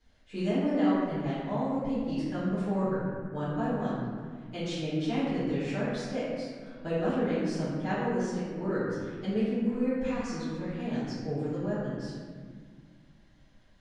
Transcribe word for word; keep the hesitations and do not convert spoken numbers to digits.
She then went out and had all the Pinkies come before her, one by one, and she enchanted their sharp sticks by muttering some cabalistic words and making queer passes with her hands over the weapons.